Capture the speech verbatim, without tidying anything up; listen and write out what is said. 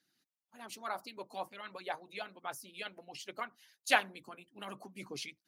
حالا شما رفتین با کافران، با یهودیان، با مسیحیان، با مشرکان جنگ میکنید، اونا رو کوب میکشید.